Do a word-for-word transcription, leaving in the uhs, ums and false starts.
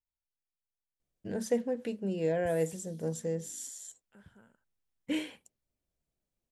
No sé, es muy pick me girl a veces, entonces... Ajá.